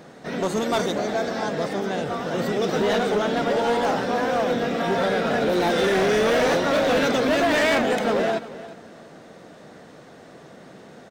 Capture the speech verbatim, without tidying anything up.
बसून मारते बसून नाही